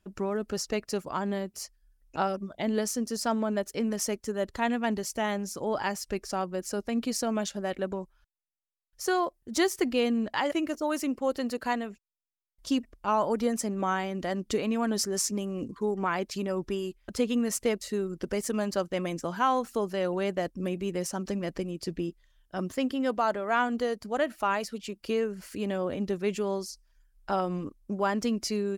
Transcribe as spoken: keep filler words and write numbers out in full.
a broader perspective on it, um, and listen to someone that's in the sector that kind of understands all aspects of it. So thank you so much for that, Lebo. So just again, I think it's always important to kind of keep our audience in mind, and to anyone who's listening who might, you know, be taking the step to the betterment of their mental health, or they're aware that maybe there's something that they need to be um, thinking about around it. What advice would you give, you know, individuals um, wanting to